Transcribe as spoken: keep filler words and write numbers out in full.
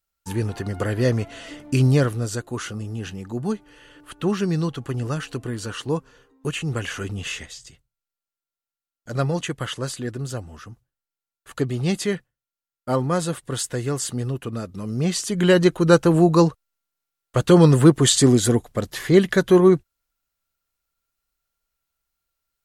сдвинутыми бровями и нервно закушенной нижней губой, в ту же минуту поняла, что произошло очень большое несчастье. Она молча пошла следом за мужем. В кабинете Алмазов простоял с минуту на одном месте, глядя куда-то в угол. Потом он выпустил из рук портфель, которую